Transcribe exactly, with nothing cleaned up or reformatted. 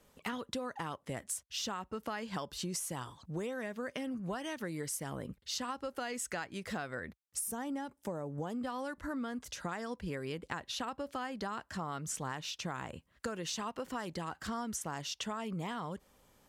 Outdoor Outfits. Shopify helps you sell. Wherever and whatever you're selling, Shopify's got you covered. Sign up for a one dollar per month trial period at shopify.com slash try. Go to shopify.com slash try now